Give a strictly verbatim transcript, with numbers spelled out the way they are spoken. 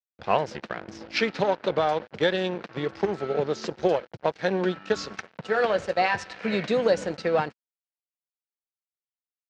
policy friends. She talked about getting the approval or the support of Henry Kissinger. Journalists have asked who you do listen to on